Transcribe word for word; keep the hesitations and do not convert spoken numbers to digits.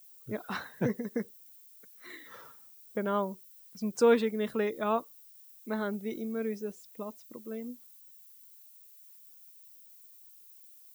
Ja. Genau. Also, und so ist irgendwie ein bisschen, ja, wir haben wie immer unser Platzproblem.